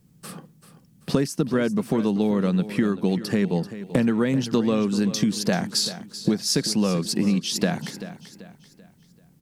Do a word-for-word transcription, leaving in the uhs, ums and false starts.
Place the bread before the Lord on the pure gold table, and arrange the loaves in two stacks, with six loaves in each stack.